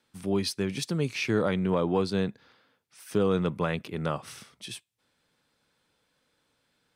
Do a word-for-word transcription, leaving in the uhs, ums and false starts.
voice there just to make sure I knew I wasn't fill in the blank enough. Just